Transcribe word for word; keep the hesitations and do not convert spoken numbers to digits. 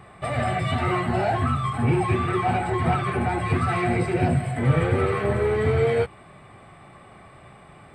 Mungkin gimana perubahan ke depan saya istirahat.